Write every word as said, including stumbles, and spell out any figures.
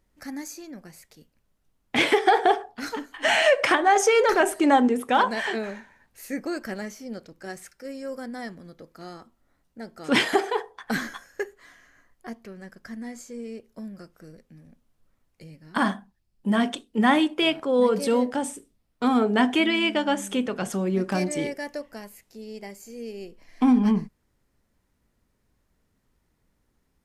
悲しいのが好き。悲しいのが好きなんですか？かな、うん。すごい悲しいのとか、救いようがないものとか、なんか、あとなんか悲しい音楽の映画あ、泣き、泣いてが、こう泣ける、浄化す、うん、泣うーける映画が好きとかん、そういう泣ける映感じ。画とか好きだし、うんうあ、ん。